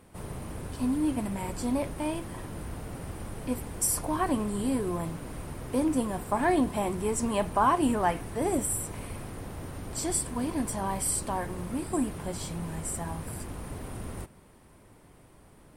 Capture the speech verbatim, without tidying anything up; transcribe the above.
Can you even imagine it, babe? If squatting you and bending a frying pan gives me a body like this, just wait until I start really pushing myself.